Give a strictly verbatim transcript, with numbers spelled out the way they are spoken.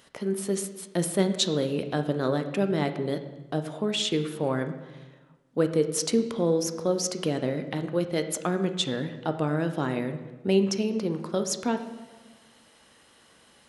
consists essentially of an electromagnet of horseshoe form with its two poles close together and with its armature, a bar of iron, maintained in close proximity